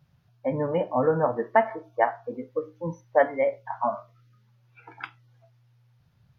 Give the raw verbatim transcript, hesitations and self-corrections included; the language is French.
est nommée en l'honneur de Patricia et de Austin Stanley Rand.